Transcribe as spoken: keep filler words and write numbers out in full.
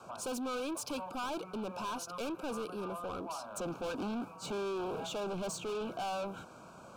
says Marines take pride in the past and present uniforms. It's important to show the history of